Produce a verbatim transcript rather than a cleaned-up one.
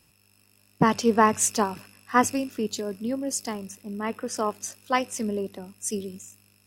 Patty Wagstaff has been featured numerous times in Microsoft's Flight Simulator series.